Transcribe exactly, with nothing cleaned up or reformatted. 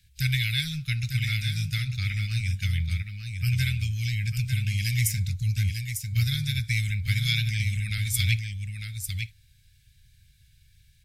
தன்னை அடையாளம் கண்டு கொள்ளாததுதான் காரணமாக இருக்க வேண்டும். அந்தரங்க ஓலை எடுத்துக்கொண்டு இலங்கை சென்ற தூதன் இலங்கை மதுராந்தக தேவரின் பரிவாரங்களில் ஒருவனாக சபைகளில் ஒருவனாக சபை